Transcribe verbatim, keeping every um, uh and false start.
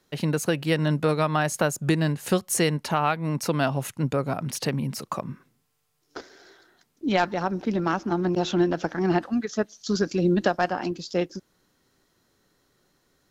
des regierenden Bürgermeisters, binnen vierzehn Tagen zum erhofften Bürgeramtstermin zu kommen? Ja, wir haben viele Maßnahmen ja schon in der Vergangenheit umgesetzt, zusätzliche Mitarbeiter eingestellt,